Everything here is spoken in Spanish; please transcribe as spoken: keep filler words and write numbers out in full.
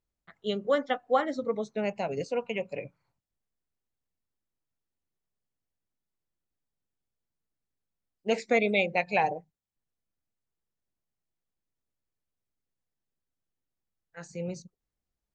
y encuentra cuál es su propósito en esta vida. Eso es lo que yo creo. Lo experimenta, claro. Así mismo.